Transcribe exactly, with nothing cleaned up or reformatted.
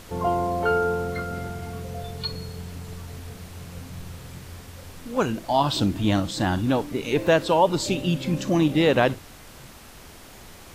What an awesome piano sound. You know, if that's all the C E two twenty did, I'd